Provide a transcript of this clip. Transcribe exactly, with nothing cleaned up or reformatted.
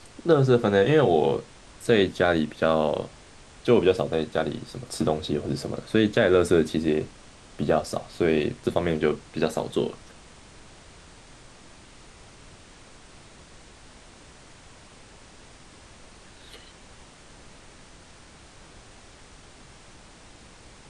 垃圾分类，因为我在家里比较，就我比较少在家里什么吃东西或者什么的，所以家里垃圾其实也比较少，所以这方面就比较少做了。